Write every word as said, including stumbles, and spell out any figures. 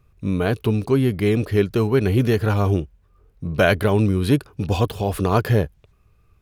میں تم کو یہ گیم کھیلتے ہوئے نہیں دیکھ رہا ہوں۔ بیک گراؤنڈ میوزک بہت خوفناک ہے!